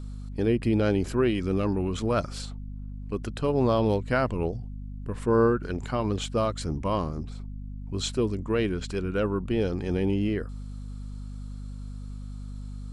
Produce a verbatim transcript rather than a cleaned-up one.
In eighteen ninety-three, the number was less, but the total nominal capital, preferred and common stocks and bonds, was still the greatest it had ever been in any year.